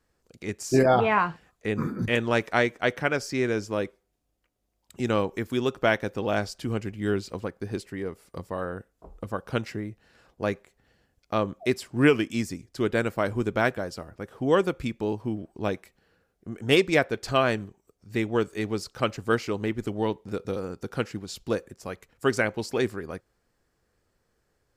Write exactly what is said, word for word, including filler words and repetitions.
It's yeah, yeah. and and like I I kind of see it as like, you know, if we look back at the last two hundred years of like the history of of our of our country, like um it's really easy to identify who the bad guys are. Like, who are the people who, like, maybe at the time they were, it was controversial, maybe the world the, the the country was split. It's like, for example, slavery. Like,